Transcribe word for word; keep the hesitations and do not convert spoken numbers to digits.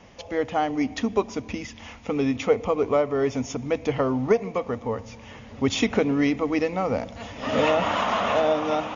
spare time, read two books apiece from the Detroit Public Libraries and submit to her written book reports, which she couldn't read, but we didn't know that. You know? And, uh,